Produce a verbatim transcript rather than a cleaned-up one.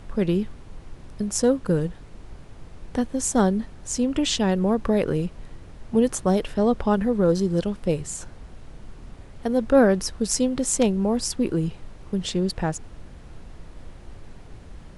pretty, and so good, that the sun seemed to shine more brightly when its light fell upon her rosy little face, and the birds would seem to sing more sweetly when she was passing.